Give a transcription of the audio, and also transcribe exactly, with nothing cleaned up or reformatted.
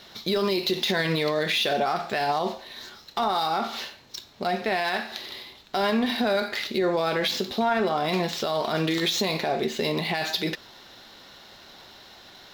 you'll need to turn your shut-off valve off like that. Unhook your water supply line. It's all under your sink, obviously, and it has to be